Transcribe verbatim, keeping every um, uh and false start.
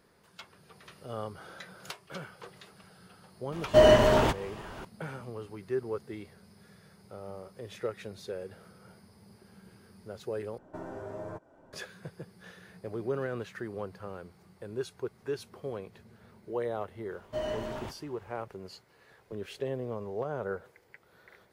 Um, one mistake we made was we did what the uh, instructions said. That's why you don't. And we went around this tree one time, and this put this point way out here. And you can see what happens when you're standing on the ladder.